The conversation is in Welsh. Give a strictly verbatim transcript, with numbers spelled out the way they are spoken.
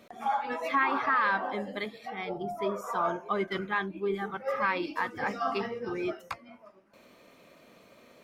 Tai haf yn Brechen i Saeson oedd yn rhan fwyaf o'r tai a ddargedwyd.